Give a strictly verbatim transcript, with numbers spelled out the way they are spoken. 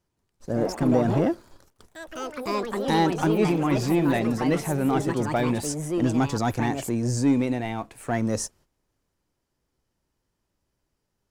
So let's come down here. And I'm using my zoom lens, and this has a nice little bonus in as much as I can actually zoom in and out to frame this.